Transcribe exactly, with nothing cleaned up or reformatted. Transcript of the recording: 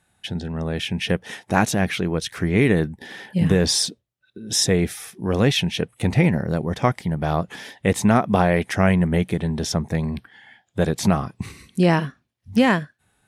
in relationship, that's actually what's created yeah. this safe relationship container that we're talking about. It's not by trying to make it into something that it's not. Yeah. Yeah.